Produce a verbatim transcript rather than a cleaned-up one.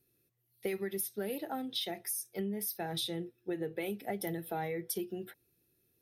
They were displayed on cheques in this fashion, with a bank identifier taking precedence.